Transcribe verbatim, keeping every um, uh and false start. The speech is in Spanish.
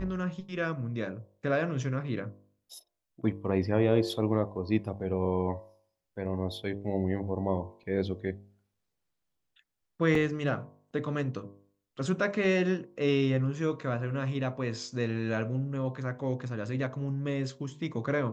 haciendo una gira mundial, que la anunció una gira. Uy, por ahí sí había visto alguna cosita, pero, pero no estoy como muy informado. ¿Qué es o qué? Pues mira, te comento. Resulta que él eh, anunció que va a hacer una gira pues del álbum nuevo que sacó, que salió hace ya como un mes justico, creo.